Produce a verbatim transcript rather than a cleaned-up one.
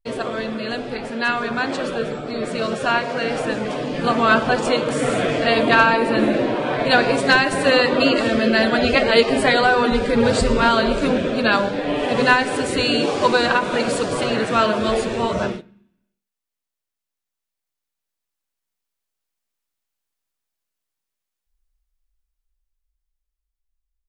That were in the Olympics, and now we're in Manchester. You see all the cyclists and a lot more athletics um, guys, and you know it's nice to meet them. And then when you get there, you can say hello and you can wish them well, and you can, you know, it'd be nice to see other athletes succeed as well, and we'll support them.